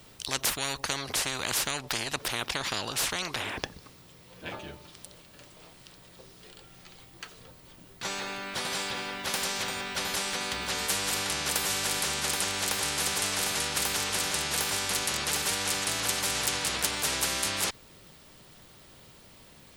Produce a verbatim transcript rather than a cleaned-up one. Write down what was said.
Let's welcome to S L B the Panther Hollow String Band. Thank you.